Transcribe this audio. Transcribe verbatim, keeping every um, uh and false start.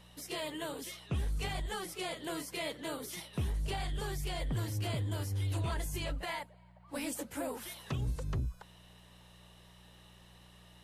Get loose, get loose, get loose, get loose, get loose, get loose, get loose. You wanna see a bad? Well, here's the proof.